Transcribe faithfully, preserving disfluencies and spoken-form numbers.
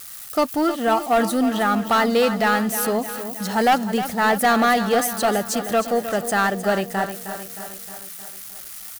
कपूर र Arjun रामपालले dance so झलक दिखलाजामा यस चलचित्रको प्रचार गरेका